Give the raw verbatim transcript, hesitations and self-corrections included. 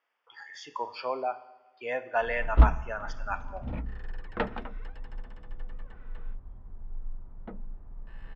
τη χρυσή κονσόλα και έβγαλε ένα βαθύ αναστεναγμό.